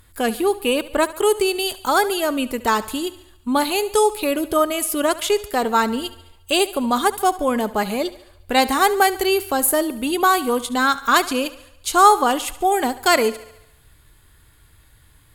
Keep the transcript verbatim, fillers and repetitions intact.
કહ્યું કે પ્રકૃતિની અનિયમિતતાથી મહેનતુ ખેડૂતોને સુરક્ષિત કરવાની એક મહત્ત્વપૂર્ણ પહેલ પ્રધાનમંત્રી ફસલ બીમા યોજના આજે છ વર્ષ પૂર્ણ કરે